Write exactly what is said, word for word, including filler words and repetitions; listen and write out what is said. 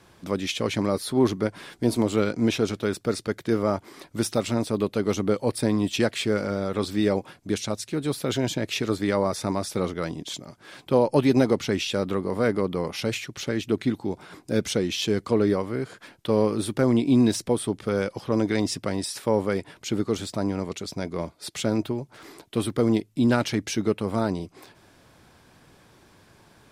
dwadzieścia osiem lat służby, więc może myślę, że to jest perspektywa wystarczająca do tego, żeby ocenić, jak się rozwijał Bieszczadzki Oddział Straży Granicznej, jak się rozwijała sama Straż Graniczna. To od jednego przejścia drogowego do sześciu przejść, do kilku przejść kolejowych, to zupełnie inny sposób ochrony granicy państwowej przy wykorzystaniu nowoczesnego sprzętu, to zupełnie inaczej przygotowani